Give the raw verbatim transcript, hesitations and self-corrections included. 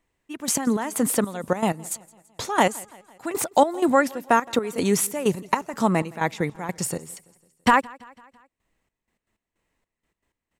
eighty percent less than similar brands. Plus, Quince only works with factories that use safe and ethical manufacturing practices. Pack-